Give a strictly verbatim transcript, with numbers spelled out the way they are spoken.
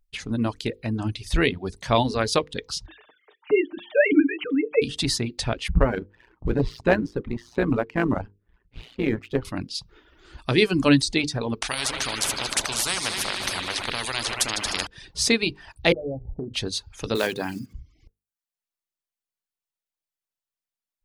from the Nokia N ninety-three with Carl Zeiss optics. Here's the same image on the H T C Touch Pro with ostensibly similar camera. Huge difference. I've even gone into detail on the pros and cons for optical zoom in phone cameras, but I've run out of time here. See the A I S features for the lowdown.